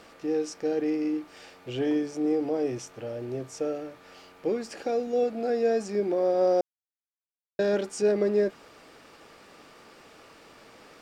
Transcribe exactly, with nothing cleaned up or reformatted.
Те скорей жизни моей странница, пусть холодная зима сердце мне